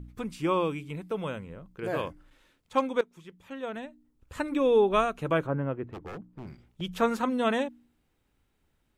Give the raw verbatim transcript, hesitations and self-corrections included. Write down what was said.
깊은 지역이긴 했던 모양이에요. 그래서 네. 천구백구십팔 년에 판교가 개발 가능하게 되고 음. 이천삼 년에